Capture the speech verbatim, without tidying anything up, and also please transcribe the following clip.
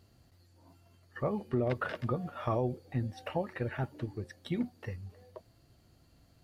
Roadblock, Gung Ho and Stalker had to rescue them.